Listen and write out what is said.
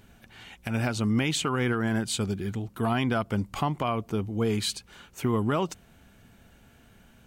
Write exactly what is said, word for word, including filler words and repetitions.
And it has a macerator in it so that it'll grind up and pump out the waste through a relative